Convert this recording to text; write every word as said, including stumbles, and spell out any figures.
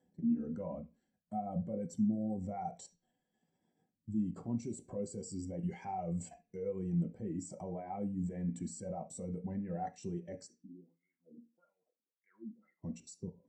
and you're a god. Uh, but it's more that the conscious processes that you have early in the piece allow you then to set up so that when you're actually exiting your conscious thought,